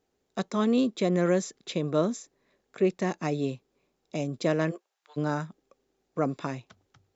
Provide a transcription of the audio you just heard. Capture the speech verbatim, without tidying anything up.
Attorney General's Chambers Kreta Ayer and Jalan Bunga Rampai